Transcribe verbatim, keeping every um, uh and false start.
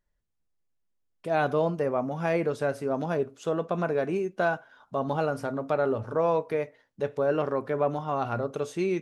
¿Que ¿A dónde vamos a ir? O sea, si vamos a ir solo para Margarita, vamos a lanzarnos para Los Roques, después de Los Roques vamos a bajar a otro sitio.